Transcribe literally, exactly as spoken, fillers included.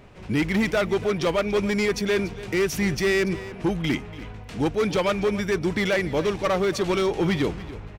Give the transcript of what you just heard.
নিগৃহীতার গোপন জবানবন্দি নিয়েছিলেন এসিজেএম হুগলি। গোপন জবানবন্দিতে দুটি লাইন বদল করা হয়েছে বলেও অভিযোগ।